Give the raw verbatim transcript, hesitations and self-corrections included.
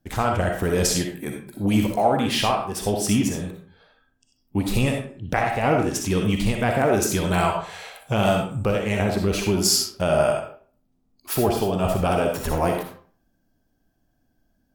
the contract for this. You're, we've already shot this whole season. We can't back out of this deal. You can't back out of this deal now. Um, but Anheuser-Busch was uh, forceful enough about it that they're like,